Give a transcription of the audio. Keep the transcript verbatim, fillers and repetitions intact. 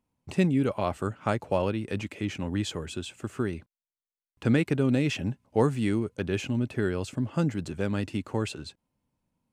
continue to offer high-quality educational resources for free. To make a donation or view additional materials from hundreds of M I T courses,